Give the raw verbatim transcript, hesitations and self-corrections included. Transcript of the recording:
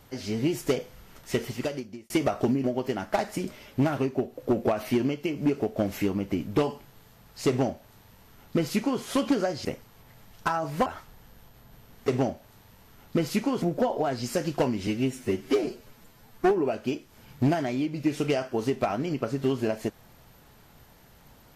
juriste certificat de décès ba commis mon côté na kati nga ko ko affirmer te bien ko confirmer te donc c'est bon mais si que ce que agissait avant c'est bon mais si que pourquoi on agissait qui comme juriste c'était pour le baquet n'a na yebité ce qui a causé par nini parce que tous de la